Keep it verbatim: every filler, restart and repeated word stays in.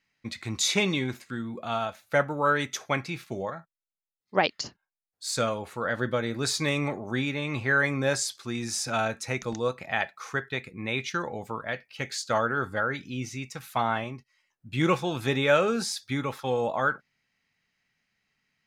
to continue through uh, February twenty-fourth. Right. So for everybody listening, reading, hearing this, please uh, take a look at Cryptic Nature over at Kickstarter. Very easy to find. Beautiful videos, beautiful art.